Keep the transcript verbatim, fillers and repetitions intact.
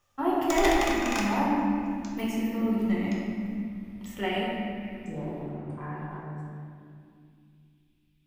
I can. Yeah. Makes you feel, you know, slay. Yeah, I